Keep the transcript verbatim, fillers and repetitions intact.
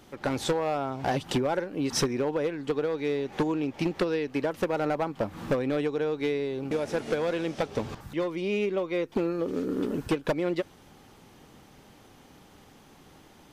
Alcanzó a, a esquivar y se tiró para él. Yo creo que tuvo el instinto de tirarse para la pampa. Hoy no, yo creo que iba a ser peor el impacto. Yo vi lo que, que el camión ya...